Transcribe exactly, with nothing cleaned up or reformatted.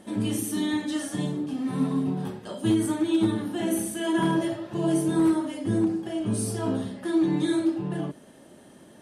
Porque sonho dizem que não. Talvez a minha vez será depois, navegando pelo céu, caminhando pelo